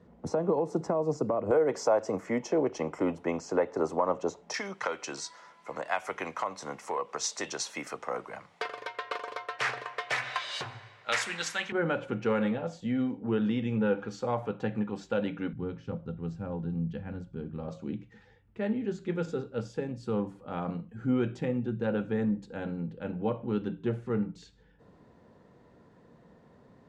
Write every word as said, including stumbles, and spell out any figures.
Masango also tells us about her exciting future, which includes being selected as one of just two coaches from the African continent for a prestigious FIFA program. Uh, Sweetness, thank you very much for joining us. You were leading the COSAFA Technical Study Group workshop that was held in Johannesburg last week. Can you just give us a, a sense of um, who attended that event and, and what were the different